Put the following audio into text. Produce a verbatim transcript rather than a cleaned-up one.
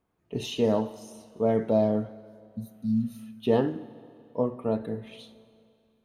The shelves were bare with beef, jam, or crackers.